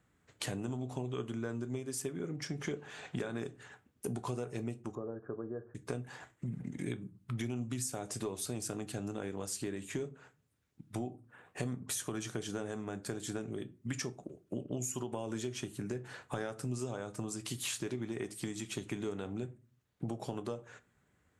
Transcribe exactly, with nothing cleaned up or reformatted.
Kendimi bu konuda ödüllendirmeyi de seviyorum. Çünkü yani bu kadar emek, bu kadar çaba gerçekten e, günün bir saati de olsa insanın kendine ayırması gerekiyor. Bu hem psikolojik açıdan hem mental açıdan ve birçok u- unsuru bağlayacak şekilde hayatımızı, hayatımızdaki kişileri bile etkileyecek şekilde önemli. Bu konuda